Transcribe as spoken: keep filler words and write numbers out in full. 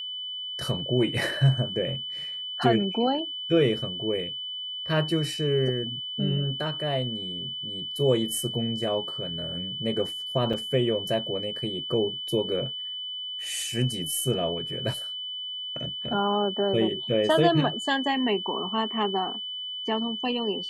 很贵，对，就很贵。对，很贵。它就是嗯，嗯，大概你你坐一次公交，可能那个花的费用在国内可以够坐个十几次了，我觉得。哦，对对，所以对，所以它像在美像在美国的话，它的交通费用也